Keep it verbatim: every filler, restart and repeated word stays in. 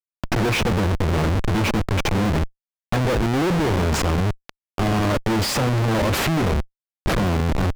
traditional Babylon, traditional Christianity, and that liberalism uh, is somehow a field from